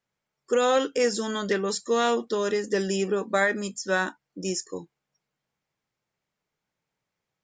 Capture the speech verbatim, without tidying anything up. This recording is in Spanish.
Kroll es uno de los coautores del libro Bar Mitzvah Disco.